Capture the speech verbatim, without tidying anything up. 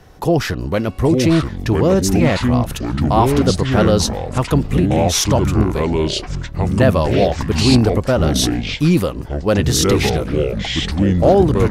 Caution when approaching Caution towards when approaching the aircraft towards after the propellers the have completely stopped moving. Have Never walk between the propellers, moving. even when it is stationary. All the